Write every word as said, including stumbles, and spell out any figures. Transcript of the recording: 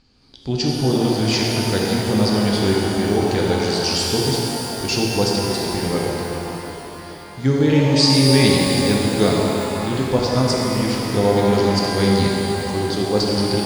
Получил подвызвавший крокодил по названию своей группировки, а также за жестокость, пришел к власти после переворота. Ювери Мусиевей, президент Уганды, люди повстанцев, убивших в кровавой гражданской войне, находятся у власти уже